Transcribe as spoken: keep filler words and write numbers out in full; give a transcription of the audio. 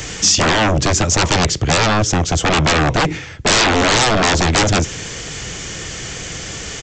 sinon, tu sais, sans, sans faire exprès, hein, sans que ce soit la volonté, ben, on, on, on, on, on, on, on, on,